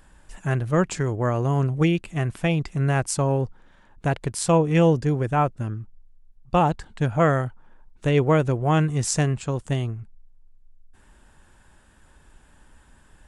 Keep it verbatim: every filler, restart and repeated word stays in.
and virtue were alone weak and faint in that soul that could so ill do without them, but to her they were the one essential thing.